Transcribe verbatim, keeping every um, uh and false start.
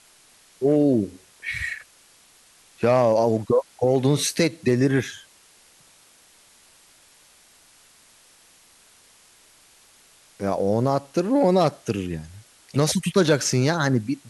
Oo. Ya o Go- Golden State delirir. Ya o onu attırır, o onu attırır yani. Nasıl tutacaksın ya? Hani bir